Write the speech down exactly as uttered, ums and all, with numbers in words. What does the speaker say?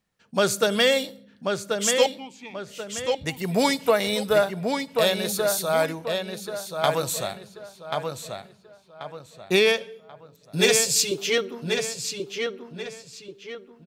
Mas também, mas também, estou consciente mas também estou de que muito ainda, de que muito é, ainda necessário, é necessário avançar, é necessário avançar, avançar. E nesse sentido, nesse sentido, nesse sentido,